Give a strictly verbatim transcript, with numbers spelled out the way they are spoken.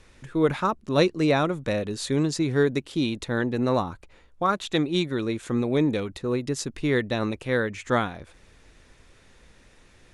who had hopped lightly out of bed as soon as he heard the key turned in the lock, watched him eagerly from the window till he disappeared down the carriage drive.